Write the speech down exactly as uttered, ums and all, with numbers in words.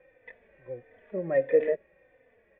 Go. Oh my goodness.